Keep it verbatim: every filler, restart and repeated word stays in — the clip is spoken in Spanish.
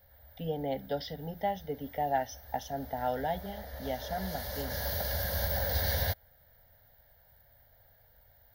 Tiene dos ermitas dedicadas a Santa Olalla y a San Martín.